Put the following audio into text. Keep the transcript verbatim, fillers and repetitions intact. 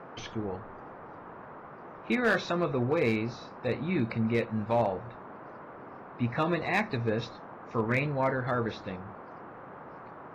school. Here are some of the ways that you can get involved. Become an activist for rainwater harvesting.